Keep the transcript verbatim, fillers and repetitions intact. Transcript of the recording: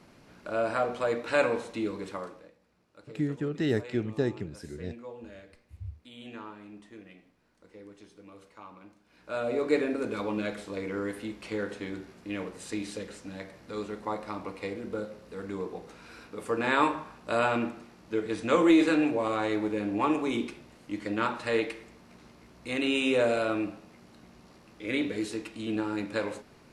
Uh, how to play pedal steel guitar today. Okay, 球場で野球を見たい気もするね。Single neck E nine tuning, okay, which is the most common. Uh, you'll get into the double necks later if you care to, you know, with the C six neck. Those are quite complicated, but they're doable. But for now, um, there is no reason why within one week you cannot take any um, any basic E nine pedal.